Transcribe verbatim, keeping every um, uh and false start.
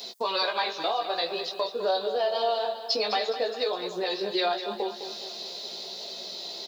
quando eu era mais nova, né, vinte e poucos anos, era... tinha mais ocasiões, né? Hoje em dia eu acho um pouco